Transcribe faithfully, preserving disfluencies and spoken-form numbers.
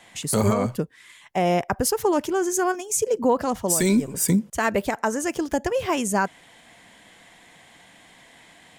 escroto. Uhum. É, a pessoa falou aquilo, às vezes ela nem se ligou que ela falou sim, aquilo. Sim, sim. Sabe? É que, às vezes aquilo tá tão enraizado